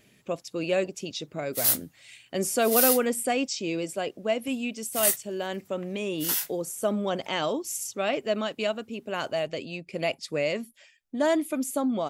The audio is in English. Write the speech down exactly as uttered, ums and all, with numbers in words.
Profitable Yoga Teacher program. And so what I want to say to you is, like, whether you decide to learn from me or someone else, right? There might be other people out there that you connect with. Learn from someone.